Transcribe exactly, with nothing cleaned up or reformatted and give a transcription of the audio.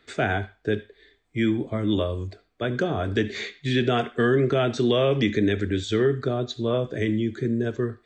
fact that you are loved by God, that you did not earn God's love, you can never deserve God's love, and you can never